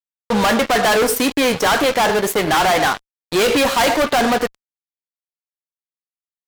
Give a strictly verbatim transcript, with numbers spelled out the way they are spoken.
మండిపడ్డారు సిపిఐ జాతీయ కార్యదర్శి నారాయణ. ఏపీ హైకోర్టు అనుమతి